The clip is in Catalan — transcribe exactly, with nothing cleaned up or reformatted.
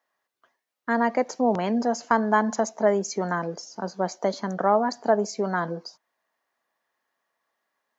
En aquests moments es fan danses tradicionals, es vesteixen robes tradicionals.